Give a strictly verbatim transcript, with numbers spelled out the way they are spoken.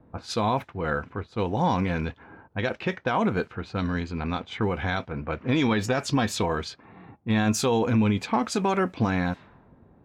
a software for so long, and I got kicked out of it for some reason. I'm not sure what happened, but anyways, that's my source. And so, and when he talks about our plan,